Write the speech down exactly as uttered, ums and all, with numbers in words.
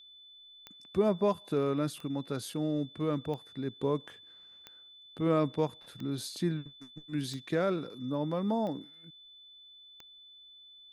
Peu importe euh, l'instrumentation, peu importe l'époque, peu importe le style musical, normalement,